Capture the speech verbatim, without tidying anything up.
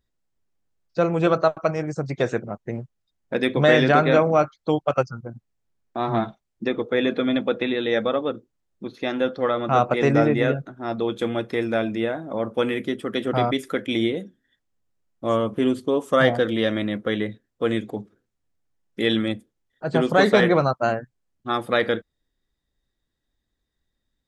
चल मुझे बता पनीर की सब्जी कैसे बनाते हैं। अ, देखो मैं पहले तो जान क्या। जाऊंगा तो पता चल जाए। हाँ हाँ। हम्म। देखो पहले तो मैंने पतीली लिया बराबर। उसके अंदर थोड़ा हाँ, मतलब तेल पतीली डाल ले दिया। लिया। हाँ, दो चम्मच तेल डाल दिया और पनीर के छोटे छोटे हाँ। पीस कट लिए। और फिर उसको फ्राई हाँ। कर लिया मैंने पहले, पनीर को तेल में। अच्छा, फिर उसको फ्राई करके साइड। बनाता है। हाँ, फ्राई कर।